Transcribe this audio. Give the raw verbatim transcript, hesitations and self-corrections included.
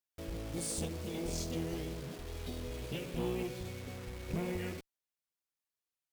There's something stirring in my, my